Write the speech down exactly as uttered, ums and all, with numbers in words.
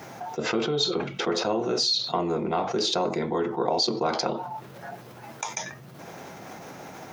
The photos of Tortelvis on the Monopoly-style game board were also blacked out.